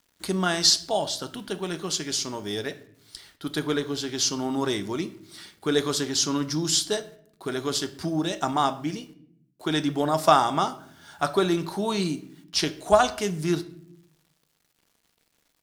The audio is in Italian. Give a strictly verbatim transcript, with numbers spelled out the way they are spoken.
che mi ha esposto a tutte quelle cose che sono vere, tutte quelle cose che sono onorevoli, quelle cose che sono giuste, quelle cose pure, amabili, quelle di buona fama, a quelle in cui c'è qualche virtù